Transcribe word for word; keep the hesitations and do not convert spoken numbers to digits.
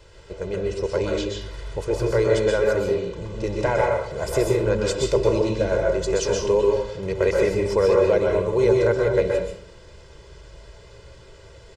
También nuestro país ofrece un rayo de esperanza y intentar hacer una disputa política de este asunto me parece muy fuera de lugar y no voy a entrar en el país.